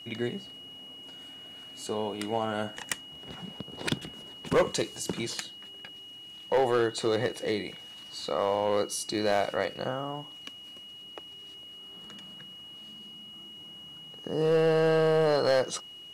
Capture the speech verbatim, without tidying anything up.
degrees. So you want to rotate this piece over till it hits eighty. So let's do that right now. Yeah, that's